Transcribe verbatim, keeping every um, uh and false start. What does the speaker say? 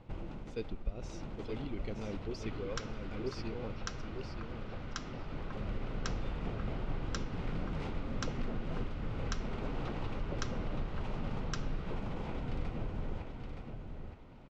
Cette passe relie le canal d'Hossegor à l'océan Atlantique.